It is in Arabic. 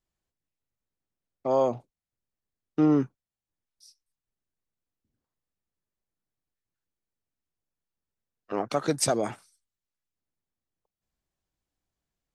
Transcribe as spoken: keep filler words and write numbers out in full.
اه. امم. اعتقد سبعة.